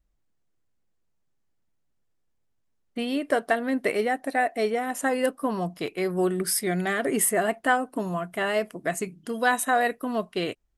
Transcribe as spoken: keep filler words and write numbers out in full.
Sí, totalmente. Ella, tra- ella ha sabido como que evolucionar y se ha adaptado como a cada época. Así tú vas a ver como que